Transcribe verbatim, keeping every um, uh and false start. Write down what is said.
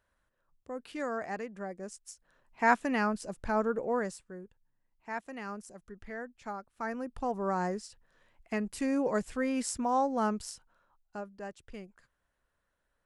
Procure at a druggist's half an ounce of powdered orris root, half an ounce of prepared chalk finely pulverized, and two or three small lumps of Dutch pink.